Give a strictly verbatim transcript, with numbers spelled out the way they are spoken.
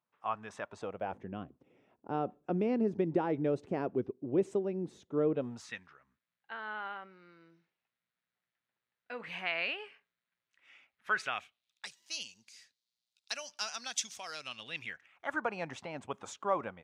on this episode of After Nine. Uh, a man has been diagnosed, Kat, with whistling scrotum syndrome. Um. Okay. First off, I think I don't. I'm not too far out on a limb here. Everybody understands what the scrotum